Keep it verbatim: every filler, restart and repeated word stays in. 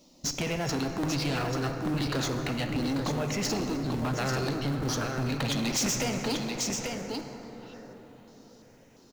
quieren hacer la publicidad o la publicación que ya tienen como existente, nos van a usar publicación existente, existente